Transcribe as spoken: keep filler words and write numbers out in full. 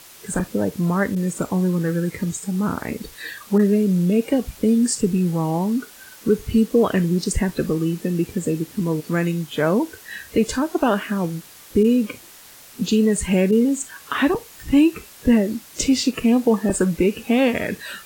because I feel like Martin is the only one that really comes to mind, where they make up things to be wrong with people and we just have to believe them because they become a running joke. They talk about how big Gina's head is. I don't think that Tisha Campbell has a big head.